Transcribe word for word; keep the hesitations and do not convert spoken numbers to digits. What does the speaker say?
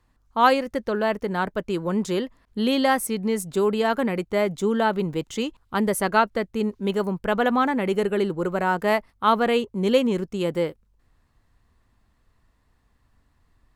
ஆயிரத்து தொள்ளாயிரத்து நாற்பத்தி ஒன்றில் லீலா சிட்னிஸ் ஜோடியாக நடித்த ஜூலாவின் வெற்றி, அந்த சகாப்தத்தின் மிகவும் பிரபலமான நடிகர்களில் ஒருவராக அவரை நிலைநிறுத்தியது.